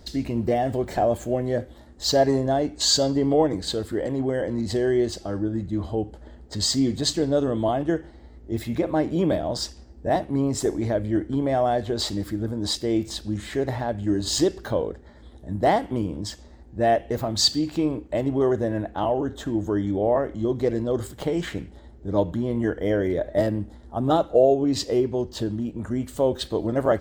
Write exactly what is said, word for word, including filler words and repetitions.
speak in Danville, California, Saturday night, Sunday morning. So if you're anywhere in these areas, I really do hope to see you. Just another reminder, if you get my emails, that means that we have your email address, and if you live in the States, we should have your zip code. And that means that if I'm speaking anywhere within an hour or two of where you are, you'll get a notification that I'll be in your area. And I'm not always able to meet and greet folks, but whenever I